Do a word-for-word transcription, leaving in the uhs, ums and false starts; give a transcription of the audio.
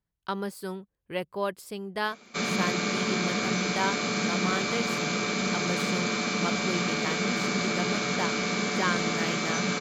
ꯑꯃꯁꯨꯡ ꯔꯦꯀꯣꯔꯗꯁꯤꯡꯗ ꯁꯥꯟꯇꯤꯒꯤ ꯃꯇꯝꯗ ꯀꯃꯥꯟꯗꯔꯁꯤꯡ ꯑꯃꯁꯨꯡ ꯃꯈꯣꯏꯒꯤ ꯂꯥꯟꯃꯤꯁꯤꯡꯒꯤꯗꯃꯛꯇ ꯆꯥꯡ ꯅꯥꯏꯅ